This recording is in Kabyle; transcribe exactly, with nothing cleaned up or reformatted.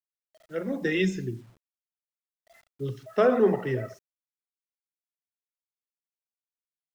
rnu-d ay isli. Lfeṭṭa n umqyas.